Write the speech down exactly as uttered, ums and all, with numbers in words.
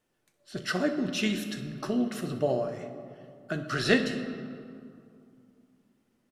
The tribal chieftain called for the boy and presented him.